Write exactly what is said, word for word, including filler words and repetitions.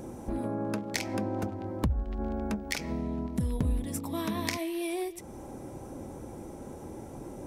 The world is quiet.